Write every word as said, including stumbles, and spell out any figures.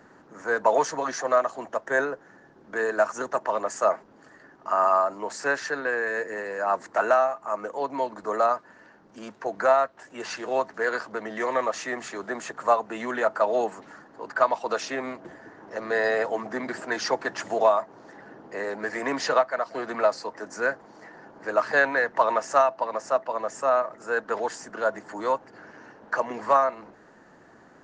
ובראש ובראשונה אנחנו נטפל בלהחזיר את הפרנסה. הנושא של האבטלה המאוד מאוד גדולה היא פוגעת ישירות בערך במיליון אנשים שיודעים שכבר ביולי הקרוב, עוד כמה חודשים, הם עומדים בפני שוקת שבורה, מבינים שרק אנחנו יודעים לעשות את זה, ולכן פרנסה, פרנסה, פרנסה, זה בראש סדרי עדיפויות. כמובן,